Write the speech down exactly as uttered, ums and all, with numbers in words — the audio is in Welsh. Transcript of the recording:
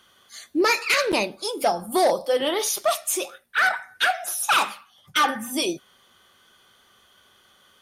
Mae angen iddo fod yn yr ysbyty ar amser ar ddydd.